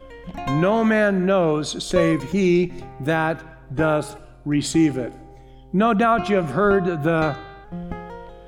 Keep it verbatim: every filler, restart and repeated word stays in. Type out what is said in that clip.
No man knows save he that doth receive it. No doubt you have heard the